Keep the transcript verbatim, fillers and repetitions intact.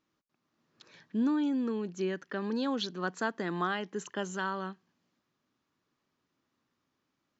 Ну и ну, детка, мне уже двадцатое мая ты сказала.